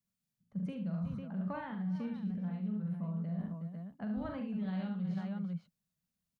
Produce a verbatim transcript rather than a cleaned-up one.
תוציא דוח על כל האנשים שהתראינו בפורטר, עברו נגיד ראיון ראשון